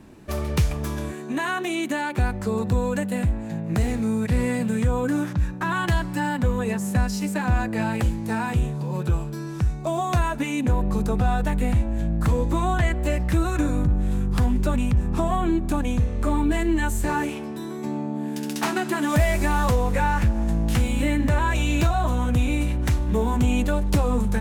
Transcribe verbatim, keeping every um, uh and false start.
涙がこぼれて眠れぬ夜、あなたの優しさが痛いほど、お詫びの言葉だけこぼれてくる。本当に本当にごめんなさい。あなたの笑顔が消えないように、もう二度と